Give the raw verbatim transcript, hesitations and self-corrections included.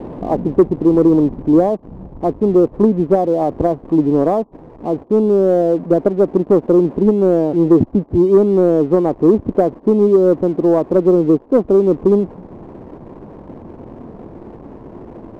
activității primăriei municipiului Iași, acțiuni de fluidizare a traficului din oraș, acțiuni de a atrage atenția străini prin investiții în zona turistică, acțiuni pentru atragerea investițiilor străine prin